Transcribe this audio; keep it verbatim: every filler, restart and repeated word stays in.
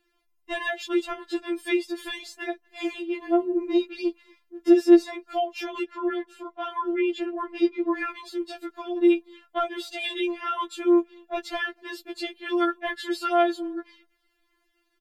and actually talk to them face to face that, hey, you know, maybe this isn't culturally correct for our region, or maybe we're having some difficulty understanding how to attack this particular exercise, or